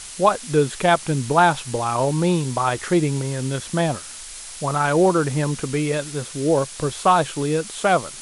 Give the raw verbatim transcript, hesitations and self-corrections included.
What does Captain Blastblow mean by treating me in this manner, when I ordered him to be at this wharf precisely at seven?